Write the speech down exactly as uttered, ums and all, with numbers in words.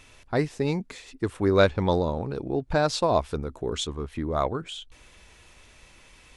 I think if we let him alone, it will pass off in the course of a few hours.